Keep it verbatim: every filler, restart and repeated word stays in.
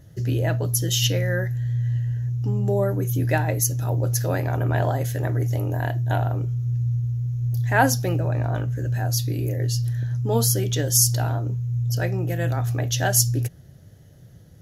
to be able to share more with you guys about what's going on in my life and everything that um, has been going on for the past few years. Mostly just um, so I can get it off my chest, because